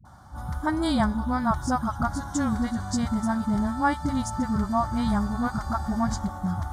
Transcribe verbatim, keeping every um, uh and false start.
한일 양국은 앞서 각각 수출 우대 조치의 대상이 되는 화이트리스트 그룹업 A 양국을 각각 복원시켰다.